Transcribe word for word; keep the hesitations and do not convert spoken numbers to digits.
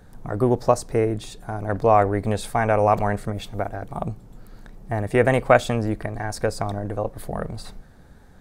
our Google Plus page on our blog, where you can just find out a lot more information about AdMob. And if you have any questions, you can ask us on our developer forums.